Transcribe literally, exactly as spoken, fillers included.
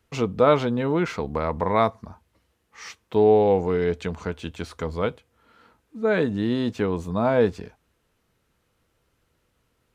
может, даже не вышел бы обратно. Что вы этим хотите сказать? Зайдите, узнаете.